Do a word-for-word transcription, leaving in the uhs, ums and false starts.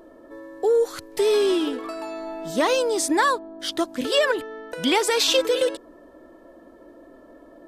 Ух ты! Я и не знал, что Кремль для защиты людей.